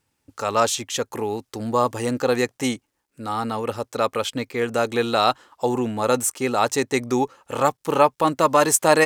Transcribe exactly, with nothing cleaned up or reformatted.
ಕಲಾ ಶಿಕ್ಷಕ್ರು ತುಂಬಾ ಭಯಂಕರ ವ್ಯಕ್ತಿ. ನಾನ್ ಅವ್ರ್ ಹತ್ರ ಪ್ರಶ್ನೆ ಕೇಳ್ದಾಗ್ಲೆಲ್ಲ ಅವ್ರು ಮರದ್ ಸ್ಕೇಲ್ ಆಚೆ ತೆಗ್ದು ರಪ್ ರಪ್ ಅಂತ ಬಾರಿಸ್ತಾರೆ.